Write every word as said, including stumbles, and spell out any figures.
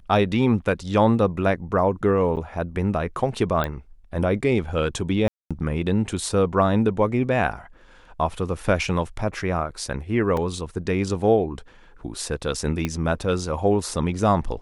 I deemed that yonder black-browed girl had been thy concubine, and I gave her to be a handmaiden to Sir Brian de Bois Guilbert, after the fashion of patriarchs and heroes of the days of old, who set us in these matters a wholesome example.